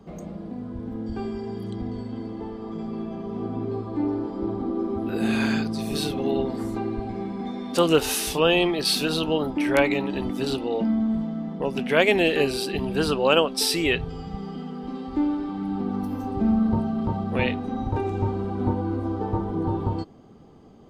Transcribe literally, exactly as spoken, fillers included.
It's visible till the flame is visible and dragon invisible. Well, the dragon is invisible. I don't see it. Wait.